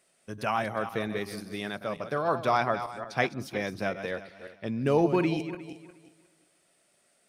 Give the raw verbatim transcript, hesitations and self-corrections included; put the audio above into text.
the diehard fan bases of the N F L, but there are diehard Titans fans out there, and nobody